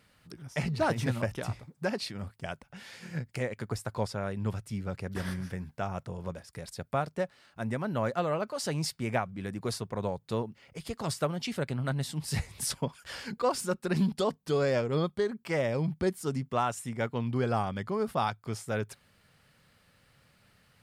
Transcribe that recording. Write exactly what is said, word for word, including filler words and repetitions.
Eh, dacci un'occhiata. Dacci un'occhiata. Che è questa cosa innovativa che abbiamo inventato. Vabbè, scherzi a parte, andiamo a noi. Allora, la cosa inspiegabile di questo prodotto è che costa una cifra che non ha nessun senso. Costa trentotto euro. Ma perché un pezzo di plastica con due lame come fa a costare